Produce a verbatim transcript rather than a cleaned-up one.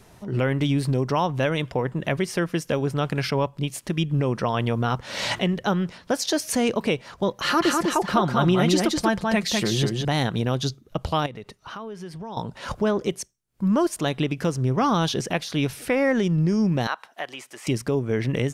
Learn to use no-draw, very important. Every surface that was not going to show up needs to be no-draw in your map. And um, let's just say, okay, well, how does how, does, how, come? how come? I mean, I, mean, I just I applied, applied the texture, texture, just bam, you know, just applied it. How is this wrong? Well, it's most likely because Mirage is actually a fairly new map, at least the C S G O version is.